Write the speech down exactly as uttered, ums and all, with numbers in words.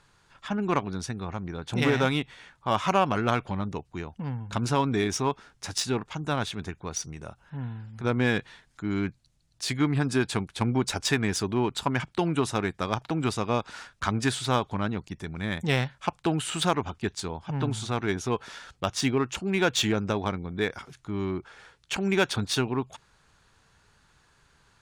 하는 거라고 저는 생각을 합니다. 정부 예. 여당이 하라 말라 할 권한도 없고요. 음. 감사원 내에서 자체적으로 판단하시면 될 것 같습니다. 음. 그다음에 그 지금 현재 정, 정부 자체 내에서도 처음에 합동조사로 했다가 합동조사가 강제수사 권한이 없기 때문에 예. 합동수사로 바뀌었죠. 합동수사로 해서 마치 이걸 총리가 지휘한다고 하는 건데 그 총리가 전체적으로